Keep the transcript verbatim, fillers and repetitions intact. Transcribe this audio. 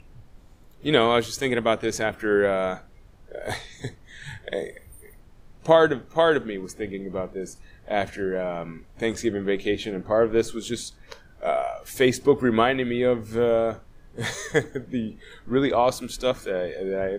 you know, I was just thinking about this after. Uh, part of part of me was thinking about this after um, Thanksgiving vacation, and part of this was just uh, Facebook reminding me of uh, the really awesome stuff that I, that I